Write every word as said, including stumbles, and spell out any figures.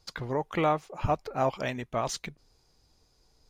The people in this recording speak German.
Wrocław hat auch eine Basketball-